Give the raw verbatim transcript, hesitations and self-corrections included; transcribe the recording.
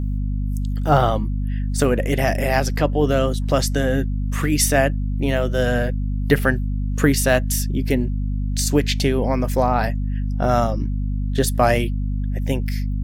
Um, so it it, ha- it has a couple of those, plus the preset, you know, the different presets you can switch to on the fly, um, just by, I think,